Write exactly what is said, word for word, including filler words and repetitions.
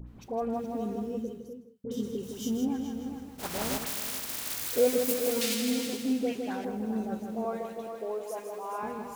Colmo feliz de que tinha, tá bom? Ele ficou lindo, impecável, meninas. Olha que coisa mais